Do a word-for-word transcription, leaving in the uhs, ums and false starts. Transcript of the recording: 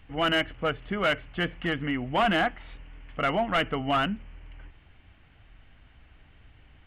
one x plus two x just gives me one x, but I won't write the one.